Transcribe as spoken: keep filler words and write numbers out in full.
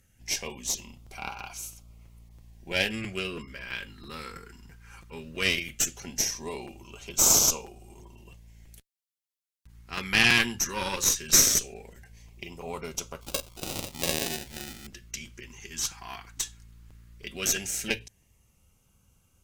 chosen path. When will man learn a way to control his soul? A man draws his sword in order to protect a wound deep in his heart. It was inflicted